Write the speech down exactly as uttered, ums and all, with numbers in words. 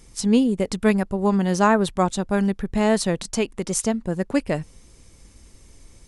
to me that to bring up a woman as I was brought up only prepares her to take the distemper the quicker.